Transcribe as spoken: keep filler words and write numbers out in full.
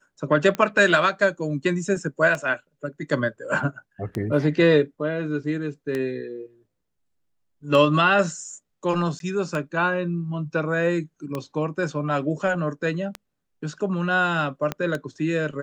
O sea, cualquier parte de la vaca, como quien dice, se puede asar, prácticamente, ¿verdad? Okay. Así que puedes decir, este, los más conocidos acá en Monterrey, los cortes son aguja norteña. Es como una parte de la costilla de